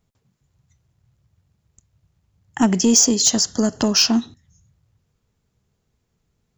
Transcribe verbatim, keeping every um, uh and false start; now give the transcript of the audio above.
а где сейчас платоша